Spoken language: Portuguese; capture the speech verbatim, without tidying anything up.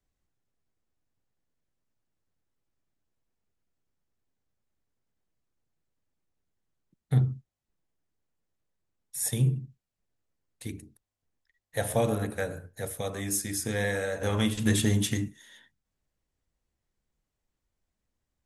Sim. Que é foda, né, cara? É foda isso. Isso é realmente deixa a gente.